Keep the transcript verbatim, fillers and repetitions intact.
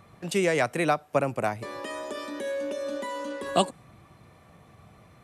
त्यांची या यात्रेला परंपरा आहे.